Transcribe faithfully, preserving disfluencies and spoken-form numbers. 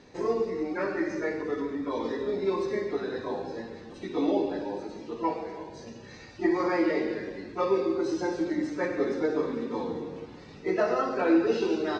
Pronti di un grande rispetto per l'uditorio, e quindi io ho scritto delle cose, ho scritto molte cose, ho scritto troppe cose, che vorrei leggervi, proprio in questo senso di rispetto rispetto all'uditorio. E dall'altra invece una